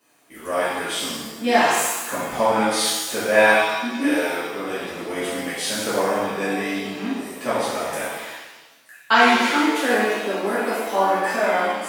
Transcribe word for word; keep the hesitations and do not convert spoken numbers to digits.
You're right, there's some yes. components to that mm-hmm. uh, related to the ways we make sense of our own identity. Mm-hmm. Tell us about that. I encountered the work of Paul Ricoeur